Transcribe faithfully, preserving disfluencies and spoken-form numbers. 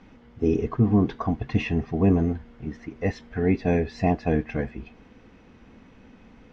The equivalent competition for women is the Espirito Santo Trophy.